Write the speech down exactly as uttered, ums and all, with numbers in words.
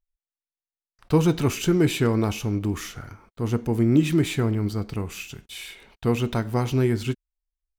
To, że troszczymy się o naszą duszę, to, że powinniśmy się o nią zatroszczyć, to, że tak ważne jest życie